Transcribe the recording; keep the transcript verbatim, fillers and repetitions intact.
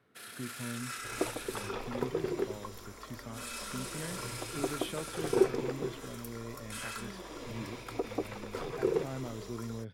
School time created called the Tucson Symphony. It was a shelter for homeless, runaway, and at-risk youth. And at the time, I was living with